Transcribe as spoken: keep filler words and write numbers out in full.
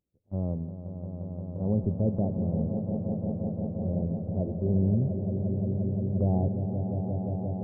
Um, I went to bed that night and had a dream that